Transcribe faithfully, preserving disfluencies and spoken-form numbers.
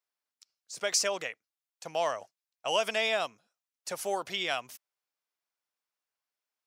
Specs Tailgate tomorrow, eleven A M to four P M